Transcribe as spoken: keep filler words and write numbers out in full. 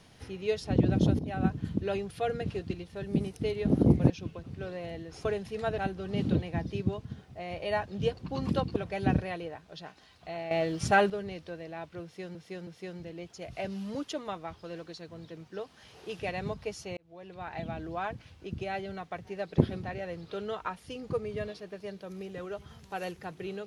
decidió esa ayuda asociada, los informes que utilizó el Ministerio, por eso pues lo del por encima del saldo neto negativo, eh, era diez puntos lo que es la realidad. O sea, eh, el saldo neto de la producción, producción de leche es mucho más bajo de lo que se contempló y queremos que se vuelva a evaluar y que haya una partida presupuestaria de en torno a cinco millones setecientos mil euros para el caprino.